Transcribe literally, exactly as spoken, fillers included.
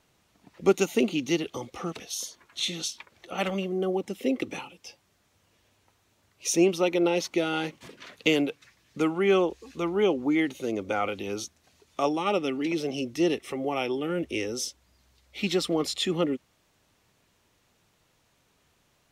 But to think he did it on purpose, just, I don't even know what to think about it. He seems like a nice guy, and the real, the real weird thing about it is, a lot of the reason he did it, from what I learned, is he just wants two hundred